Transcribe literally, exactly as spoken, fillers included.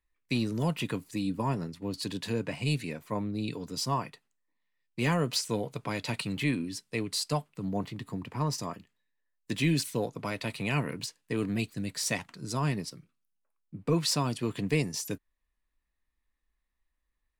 The logic of the violence was to deter behavior from the other side. The Arabs thought that by attacking Jews, they would stop them wanting to come to Palestine. The Jews thought that by attacking Arabs, they would make them accept Zionism. Both sides were convinced that